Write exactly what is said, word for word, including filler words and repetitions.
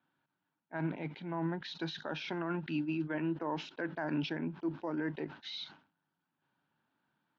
An economics discussion on T V went off the tangent to politics.